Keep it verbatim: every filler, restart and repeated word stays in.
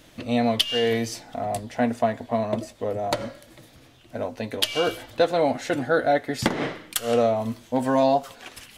ammo trays. Um, trying to find components, but um, I don't think it'll hurt. Definitely won't, shouldn't hurt accuracy, but um, overall